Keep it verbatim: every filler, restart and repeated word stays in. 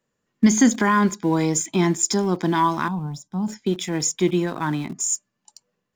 Missus Brown's Boys and Still Open All Hours both feature a studio audience.